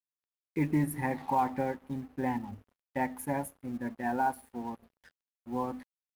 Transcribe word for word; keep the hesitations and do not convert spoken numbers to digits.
It is headquartered in Plano, Texas in the Dallas-Fort Worth